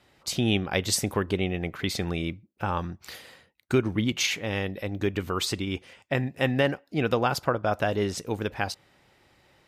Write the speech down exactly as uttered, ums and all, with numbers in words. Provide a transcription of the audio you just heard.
team, I just think we're getting an increasingly um, good reach and and good diversity. And and then, you know, the last part about that is over the past